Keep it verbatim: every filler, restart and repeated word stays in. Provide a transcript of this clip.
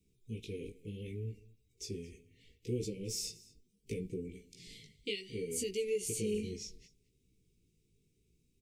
man kan, man ringe til, det var så også Dan Bolle. Ja, øh, så det vil sige,